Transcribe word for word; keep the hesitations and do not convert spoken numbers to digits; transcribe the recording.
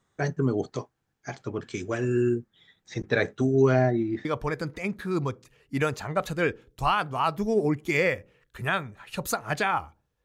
realmente me gustó harto porque igual se interactúa y 우리가 보냈던 탱크 뭐 이런 장갑차들 다 놔두고 올게 그냥 협상하자.